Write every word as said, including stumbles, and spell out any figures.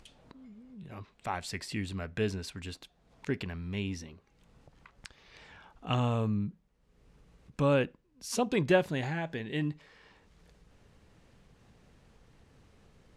you know, five, six years of my business were just freaking amazing. Um, but something definitely happened. And